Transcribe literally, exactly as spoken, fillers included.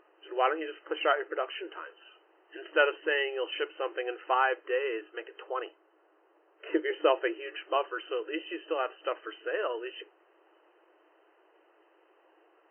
And why don't you just push out your production times? Instead of saying you'll ship something in five days, make it twenty. Give yourself a huge buffer so at least you still have stuff for sale. At least you